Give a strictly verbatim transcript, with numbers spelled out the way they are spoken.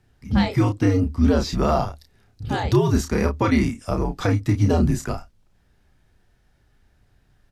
一拠点暮らしは ど, どうですか？やっぱりあの快適なんですか？